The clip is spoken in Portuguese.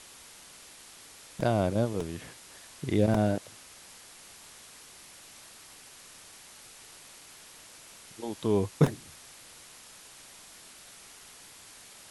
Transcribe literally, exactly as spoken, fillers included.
Caramba, bicho. E a voltou.